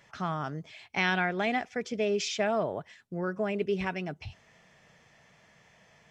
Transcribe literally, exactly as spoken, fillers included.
com. And our lineup for today's show, we're going to be having a